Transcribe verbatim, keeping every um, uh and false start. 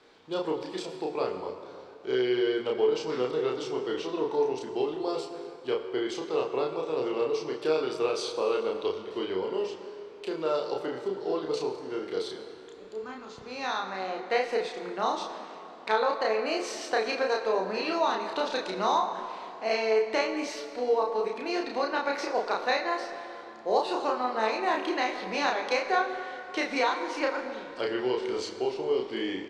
μια προοπτική σε αυτό το πράγμα. Ε, να μπορέσουμε δηλαδή να κρατήσουμε περισσότερο κόσμο στην πόλη μας για περισσότερα πράγματα, να διοργανώσουμε και άλλες δράσεις παράλληλα με το αθλητικό γεγονός και να ωφεληθούν όλοι μέσα από αυτή τη διαδικασία. Επομένως, μία με τέσσερις του μηνός, καλό τένις στα γήπεδα του ομίλου, ανοιχτό στο κοινό. Ε, τένις που αποδεικνύει ότι μπορεί να παίξει ο καθένας όσο χρόνο να είναι, αρκεί να έχει μία ρακέτα και διάθεση για παιχνίδι. Ακριβώς, και θα σας υπόσχομαι ότι